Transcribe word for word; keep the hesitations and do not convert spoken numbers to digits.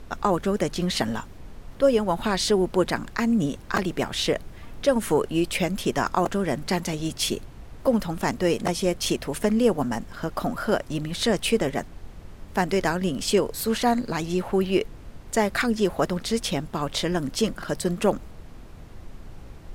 澳洲的精神了。多元文化事务部长安妮·阿里表示，政府与全体的澳洲人站在一起，共同反对那些企图分裂我们和恐吓移民社区的人。反对党领袖苏珊·莱伊呼吁，在抗议活动之前保持冷静和尊重。